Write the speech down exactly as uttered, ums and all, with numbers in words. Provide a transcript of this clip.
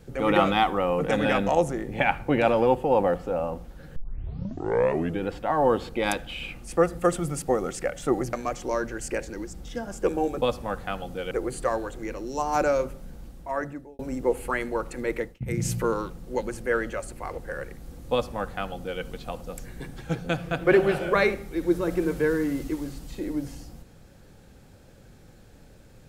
then go down got, that road. But then and we then, got ballsy. Yeah, we got a little full of ourselves. We did a Star Wars sketch. First, first was the spoiler sketch, so it was a much larger sketch, and there was just a moment. Plus Mark Hamill did it. It was Star Wars. We had a lot of arguable legal framework to make a case for what was very justifiable parody. Plus Mark Hamill did it, which helped us. But it was right. It was like in the very. It was. It was.